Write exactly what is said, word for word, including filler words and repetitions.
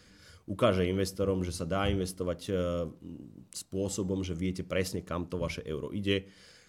ukáže investorom, že sa dá investovať spôsobom, že viete presne, kam to vaše euro ide.